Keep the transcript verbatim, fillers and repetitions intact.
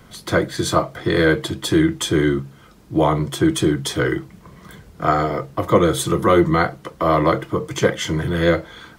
This takes us up here to two two one two two two. Uh, I've got a sort of road map. I like to put projection in here,